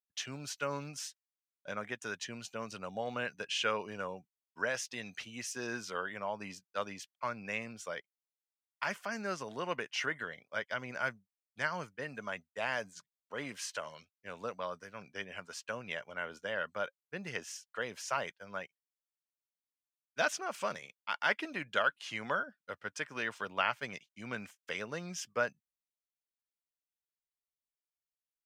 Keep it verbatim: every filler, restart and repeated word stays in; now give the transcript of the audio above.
tombstones, and I'll get to the tombstones in a moment, that show, you know, rest in pieces, or, you know, all these all these pun names. Like, I find those a little bit triggering. Like, I mean, I've now have been to my dad's gravestone, you know, well, they don't, they didn't have the stone yet when I was there, but been to his grave site, and like, that's not funny. I, I can do dark humor, particularly if we're laughing at human failings, but